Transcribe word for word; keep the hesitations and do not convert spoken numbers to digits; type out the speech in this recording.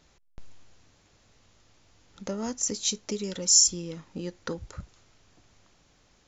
двадцать четыре россия ютуб